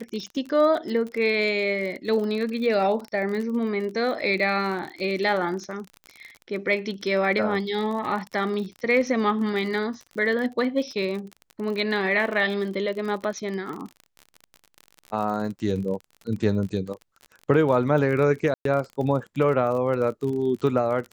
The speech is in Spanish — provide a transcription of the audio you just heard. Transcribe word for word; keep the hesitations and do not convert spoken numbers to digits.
Artístico, lo que, lo único que llegó a gustarme en su momento era eh, la danza, que practiqué varios Ah, años hasta mis trece más o menos, pero después dejé, como que no era realmente lo que me apasionaba. ah, entiendo, entiendo, entiendo. Pero igual me alegro de que hayas como explorado, ¿verdad? Tu, tu lado